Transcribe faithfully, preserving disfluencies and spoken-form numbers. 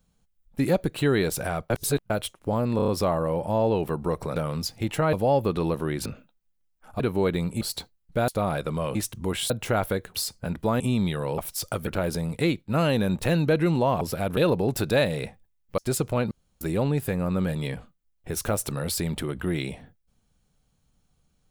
The Epicurious app attached Juan Lozaro all over Brooklyn zones. He tried of all the deliveries, avoiding East Best Eye the most Bush said traffic and blind e-mural lofts advertising eight, nine, and ten bedroom lofts available today. But disappointment was the only thing on the menu. His customers seemed to agree.